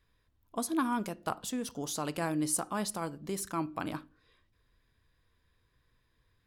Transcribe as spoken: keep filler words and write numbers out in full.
Osana hanketta syyskuussa oli käynnissä I Started This-kampanja,